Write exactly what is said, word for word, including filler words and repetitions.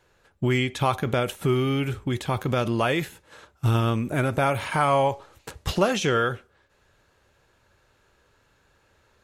We talk about food, we talk about life, um, and about how pleasure